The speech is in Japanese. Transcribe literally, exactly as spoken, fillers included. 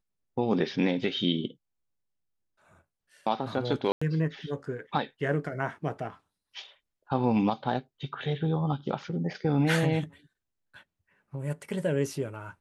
そうですね。ぜひ。私あ、もうはちょっと、ゲームネットワークはい。やるかな、また。多分またやってくれるような気がするんですけどはい。ね。もうやってくれたら嬉しいよな。